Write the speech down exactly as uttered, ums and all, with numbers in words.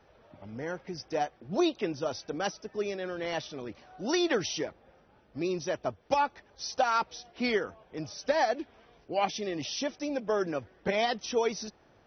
America's debt weakens us domestically and internationally. Leadership means that the buck stops here. Instead, Washington is shifting the burden of bad choices